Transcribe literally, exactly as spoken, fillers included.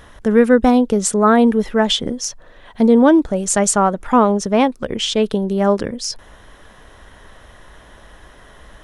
The riverbank is lined with rushes, and in one place I saw the prongs of antlers shaking the elders.